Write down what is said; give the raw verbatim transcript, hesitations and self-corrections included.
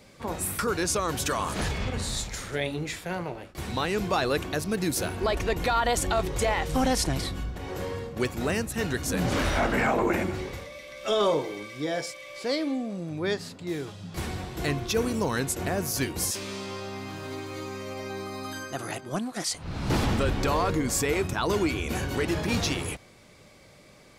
Curtis Armstrong. What a strange family. Mayim Bialik as Medusa. Like the goddess of death. Oh, that's nice. With Lance Hendrickson. Happy Halloween. Oh, yes. Same with you. And Joey Lawrence as Zeus. Never had one lesson. The Dog Who Saved Halloween. Rated P G.